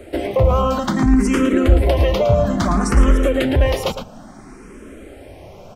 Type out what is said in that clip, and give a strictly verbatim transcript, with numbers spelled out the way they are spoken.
For all the things you do for me, girl, gonna start spreading the best.